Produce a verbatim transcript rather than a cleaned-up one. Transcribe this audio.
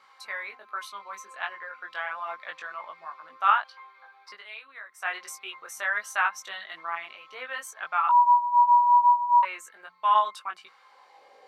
Terry, the Personal Voices editor for Dialogue, a Journal of Mormon Thought. Today we are excited to speak with Sarah Safston and Ryan A. Davis about in the fall twenty